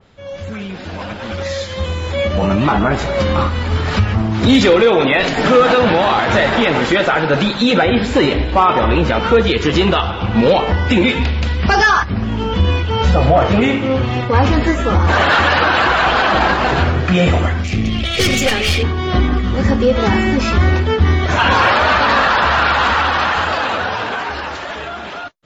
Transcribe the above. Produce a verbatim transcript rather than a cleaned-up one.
辉煌的历史，我们慢慢讲啊。一九六五年，戈登·摩尔在《电子学》杂志的第一百一十四页发表了影响科技至今的摩尔定律。报告。叫摩尔定律？我要上厕所。憋一会儿。对不起，老师，我可憋不了四十年。